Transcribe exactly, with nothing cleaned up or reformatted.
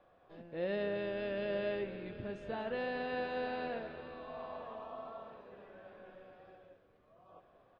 ای پسر